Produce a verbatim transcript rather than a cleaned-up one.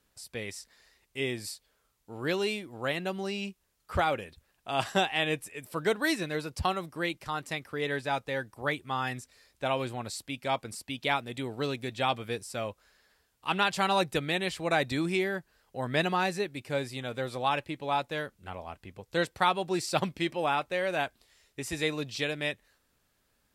space is really randomly crowded. Uh, and it's it, for good reason. There's a ton of great content creators out there, great minds that always want to speak up and speak out, and they do a really good job of it. So I'm not trying to like diminish what I do here or minimize it, because, you know, there's a lot of people out there, not a lot of people. There's probably some people out there that this is a legitimate